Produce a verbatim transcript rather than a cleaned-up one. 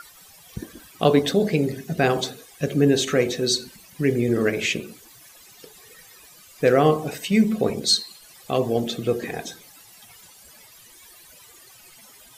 I'll be talking about administrators' remuneration. There are a few points I'll want to look at.